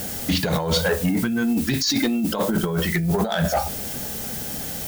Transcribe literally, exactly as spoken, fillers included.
sich daraus ergebenden witzigen, doppeldeutigen oder einfachen.